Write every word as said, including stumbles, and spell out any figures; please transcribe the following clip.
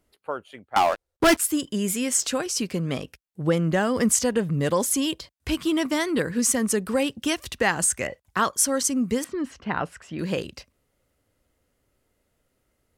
purchasing power. What's the easiest choice you can make? Window instead of middle seat? Picking a vendor who sends a great gift basket? Outsourcing business tasks you hate?